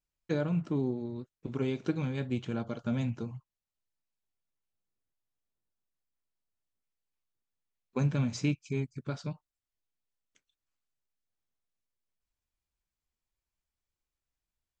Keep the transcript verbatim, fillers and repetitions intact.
Llegaron tu, tu proyecto que me habías dicho, el apartamento. Cuéntame, sí, ¿qué, qué pasó?